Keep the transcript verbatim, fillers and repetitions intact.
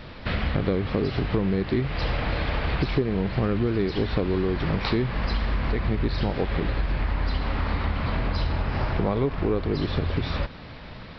გადავიხადოთ უფრო მეტი და ჩვენი მომხმარებელი იყოს საბოლოო ჯამში ტექნიკის მაყოფილი. გმადლობთ ყურადღებისათვის.